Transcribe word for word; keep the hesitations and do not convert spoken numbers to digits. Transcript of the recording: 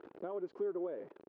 Now it is cleared away.